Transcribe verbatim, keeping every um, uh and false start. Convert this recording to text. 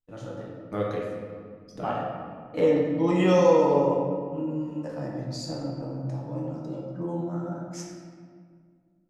No sé el hotel. Ok, está bien. Vale. El tuyo. mm, déjame pensar una pregunta buena. Tenía pluma.